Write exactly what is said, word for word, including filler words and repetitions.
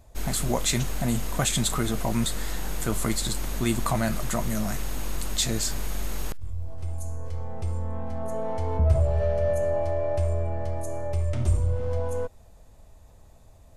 Thanks for watching. Any questions, queries or problems, feel free to just leave a comment or drop me a line. Cheers.